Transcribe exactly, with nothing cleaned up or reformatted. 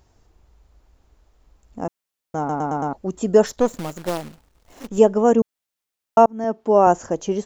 У тебя что с мозгами? Я говорю, главная Пасха через